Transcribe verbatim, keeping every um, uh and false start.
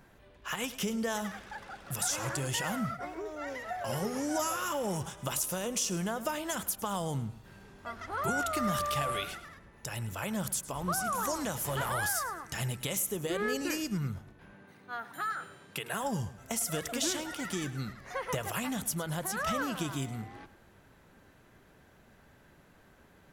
Hi Kinder, was schaut ihr euch an? Oh wow, was für ein schöner Weihnachtsbaum. Gut gemacht, Carrie. Dein Weihnachtsbaum sieht wundervoll aus. Deine Gäste werden ihn lieben. Genau, es wird Geschenke geben. Der Weihnachtsmann hat sie Penny gegeben.